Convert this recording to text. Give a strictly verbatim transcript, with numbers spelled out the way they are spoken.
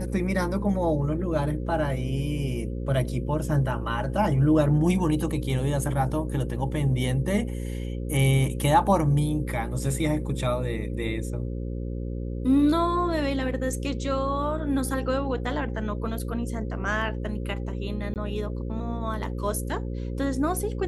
Estoy mirando como unos lugares para ir por aquí por Santa Marta. Hay un lugar muy bonito que quiero ir hace rato, que lo tengo pendiente. Eh, queda por Minca. No sé si has escuchado de, de eso. No, bebé, la verdad es que yo no salgo de Bogotá, la verdad no conozco ni Santa Marta ni Cartagena, no he ido como a la costa. Entonces, no, sí,